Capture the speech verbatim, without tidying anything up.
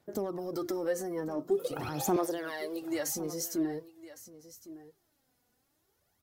to, lebo ho do toho väzenia dal Putin. A samozrejme nikdy asi nezistíme,